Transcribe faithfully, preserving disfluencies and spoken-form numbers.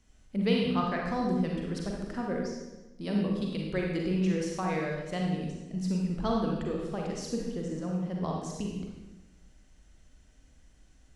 In vain Hawkeye called to him to respect the covers. The young Mohican braved the dangerous fire of his enemies, and soon compelled them to a flight as swift as his own headlong speed.